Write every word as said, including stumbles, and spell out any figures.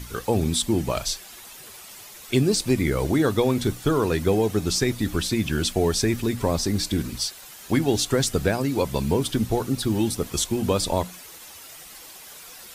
your own school bus. In this video, we are going to thoroughly go over the safety procedures for safely crossing students. We will stress the value of the most important tools that the school bus offers.